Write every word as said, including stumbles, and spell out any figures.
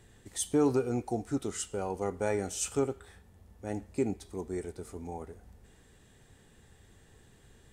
Ik speelde een computerspel waarbij een schurk mijn kind probeerde te vermoorden.